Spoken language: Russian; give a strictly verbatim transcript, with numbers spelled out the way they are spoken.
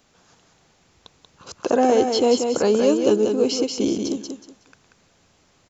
вторая часть проезда на велосипеде